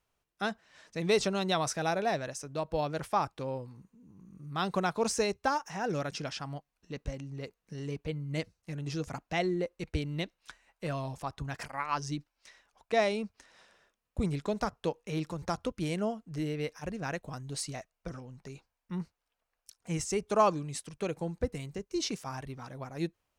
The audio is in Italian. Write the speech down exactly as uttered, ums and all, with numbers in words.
Eh? Se invece noi andiamo a scalare l'Everest dopo aver fatto manco una corsetta, e eh, allora ci lasciamo le, pelle, le penne. Ero indeciso fra pelle e penne e ho fatto una crasi, ok? Quindi il contatto e il contatto pieno deve arrivare quando si è pronti. Mm? E se trovi un istruttore competente ti ci fa arrivare. Guarda, io